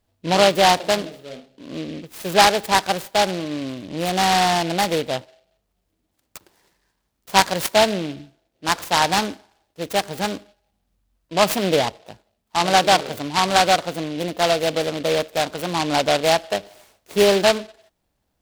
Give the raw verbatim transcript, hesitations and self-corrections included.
Müracaatim sizleri çakırıştan mene nima deydi? Çakırıştan maksadım kecha kızım boshim deyapti. Homilador kızım, homilador kızım, ginekologiya bölümünde yotgan kızım homilador deyapti. Keldim,